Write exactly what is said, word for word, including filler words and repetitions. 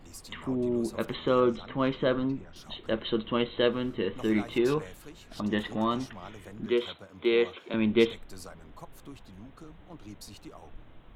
to episodes twenty-seven, episodes twenty-seven to thirty-two on disc one. Disc, disc, I mean disc.